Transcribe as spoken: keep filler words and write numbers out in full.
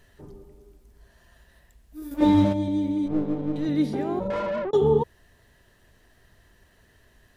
Will you